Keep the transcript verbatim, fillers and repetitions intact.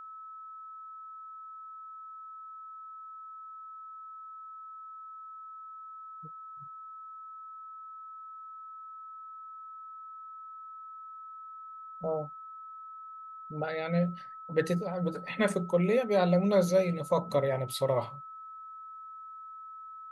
اه. ما يعني بتت... بت... احنا في الكلية بيعلمونا ازاي نفكر يعني بصراحة.